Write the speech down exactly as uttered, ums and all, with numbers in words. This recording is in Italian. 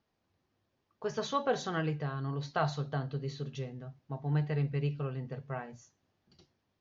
Questa sua personalità non lo sta soltanto distruggendo, ma può mettere in pericolo l'Enterprise.